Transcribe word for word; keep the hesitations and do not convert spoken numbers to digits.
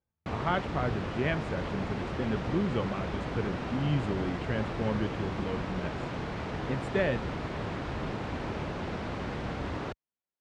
A hodgepodge of jam sections and extended blues homages could have easily transformed it to a bloated mess. Instead,